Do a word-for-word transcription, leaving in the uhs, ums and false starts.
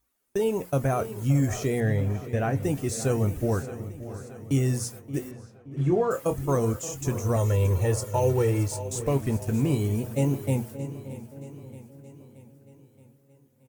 thing about you sharing that I think is so important is that your approach to drumming has always spoken to me, and and